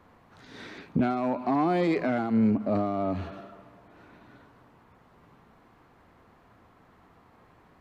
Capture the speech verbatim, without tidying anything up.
Now, I am uh,